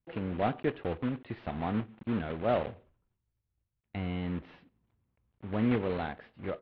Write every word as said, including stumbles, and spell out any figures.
talking like you're talking to someone you know well. And when you're relaxed, you're